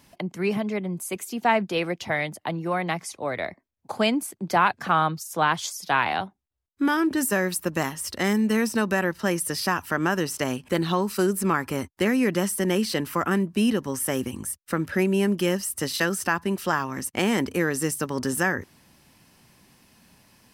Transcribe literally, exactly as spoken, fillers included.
and three sixty-five day returns on your next order. Quince.com slash style. Mom deserves the best, and there's no better place to shop for Mother's Day than Whole Foods Market. They're your destination for unbeatable savings, from premium gifts to show-stopping flowers and irresistible dessert.